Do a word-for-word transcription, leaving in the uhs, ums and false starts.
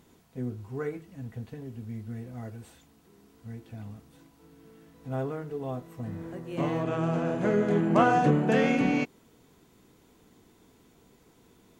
They were great and continued to be great artists, great talents. And I learned a lot from them. Again. Thought I heard my baby.